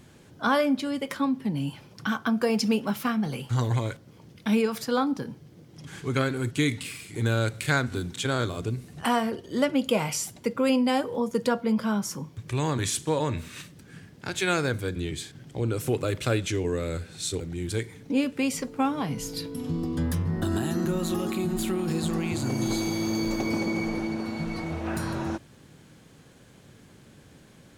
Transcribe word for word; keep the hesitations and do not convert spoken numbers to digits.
I'll enjoy the company. I- I'm going to meet my family. All right. Are you off to London? We're going to a gig in uh, Camden. Do you know London? Uh, let me guess. The Green Note or the Dublin Castle? Blimey, spot on. How do you know them venues? I wouldn't have thought they played your uh, sort of music. You'd be surprised. A man goes looking through his reasons.